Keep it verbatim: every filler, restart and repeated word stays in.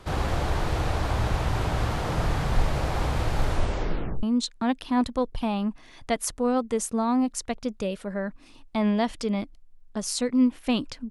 Unaccountable pang that spoiled this long-expected day for her, and left in it a certain faint